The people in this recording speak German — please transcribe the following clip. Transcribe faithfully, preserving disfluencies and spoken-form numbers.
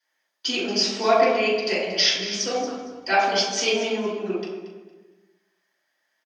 Die uns vorgelegte Entschließung darf nicht zehn Minuten